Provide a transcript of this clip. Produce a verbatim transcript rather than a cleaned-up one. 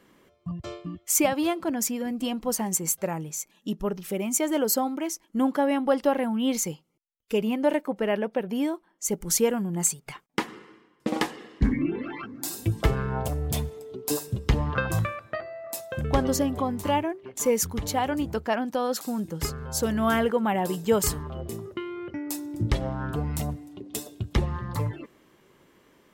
Se habían conocido en tiempos ancestrales y por diferencias de los hombres nunca habían vuelto a reunirse. Queriendo recuperar lo perdido, se pusieron una cita. Cuando se encontraron, se escucharon y tocaron todos juntos. Sonó algo maravilloso.